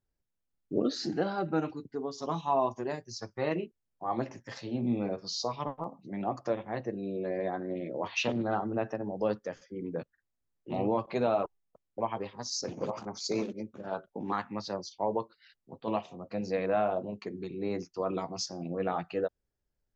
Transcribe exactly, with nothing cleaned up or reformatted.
بص، دهب انا كنت بصراحه طلعت سفاري وعملت التخييم في الصحراء. من اكتر الحاجات اللي يعني وحشاني ان انا اعملها تاني موضوع التخييم ده. مم. موضوع كده بصراحه بيحسسك براحه نفسيه ان انت هتكون معاك مثلا اصحابك وطلع في مكان زي ده. ممكن بالليل تولع مثلا ولعه كده